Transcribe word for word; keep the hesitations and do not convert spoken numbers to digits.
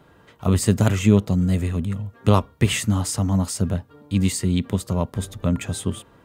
aby se dar života nevyhodil. Byla pyšná sama na sebe, i když se její postava postupem času